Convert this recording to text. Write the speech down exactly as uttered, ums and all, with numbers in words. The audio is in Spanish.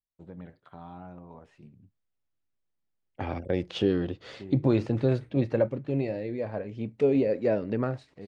los de mercado, así. Ah, re chévere. ¿Y Sí, pudiste entonces, tuviste la oportunidad de viajar a Egipto y a, y a dónde más?